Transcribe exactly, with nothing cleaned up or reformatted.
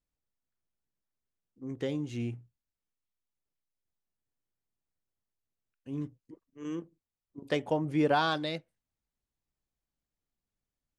Entendi. Uhum. Não tem como virar, né?